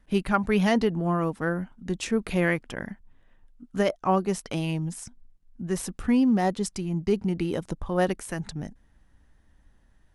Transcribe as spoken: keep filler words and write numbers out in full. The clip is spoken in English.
He comprehended, moreover, the true character, the august aims, the supreme majesty and dignity of the poetic sentiment.